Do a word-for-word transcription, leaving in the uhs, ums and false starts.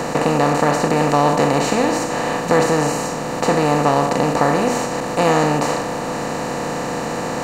kingdom for us to be involved in issues versus to be involved in parties. And